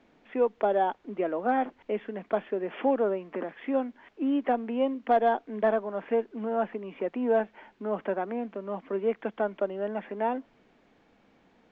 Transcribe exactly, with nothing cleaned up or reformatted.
para dialogar, es un espacio de foro, de interacción y también para dar a conocer nuevas iniciativas, nuevos tratamientos, nuevos proyectos, tanto a nivel nacional